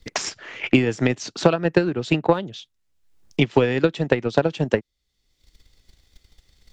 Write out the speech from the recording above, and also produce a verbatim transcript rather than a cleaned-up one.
Smiths. Y The Smiths solamente duró cinco años. Y fue del ochenta y dos al ochenta y tres.